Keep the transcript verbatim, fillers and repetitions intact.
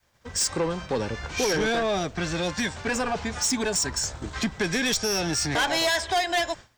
Скромен подарък. Що е, презерватив? Презерватив, сигурен секс. Ти педери ще да не си. Абе, аз той им рекох.